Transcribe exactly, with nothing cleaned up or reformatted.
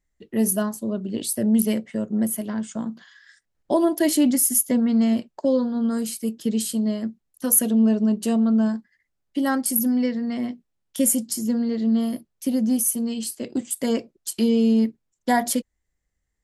rezidans olabilir. İşte müze yapıyorum mesela şu an. Onun taşıyıcı sistemini, kolonunu, işte kirişini, tasarımlarını, camını, plan çizimlerini, kesit çizimlerini, üç D'sini, işte üç D e, gerçek